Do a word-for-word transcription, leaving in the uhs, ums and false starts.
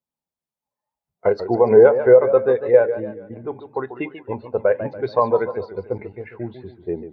Als Gouverneur förderte er die Bildungspolitik und dabei insbesondere das öffentliche Schulsystem.